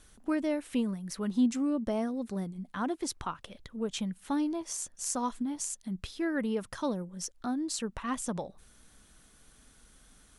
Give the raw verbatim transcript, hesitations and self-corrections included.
were their feelings when he drew a bale of linen out of his pocket, which in fineness, softness, and purity of color was unsurpassable.